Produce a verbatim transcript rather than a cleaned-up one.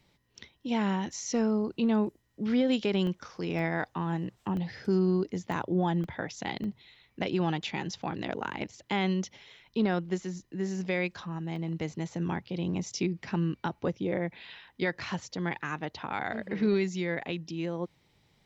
Yeah, so, you know, really getting clear on on who is that one person that you want to transform their lives. And, you know, this is this is very common in business and marketing, is to come up with your your customer avatar, mm-hmm. who is your ideal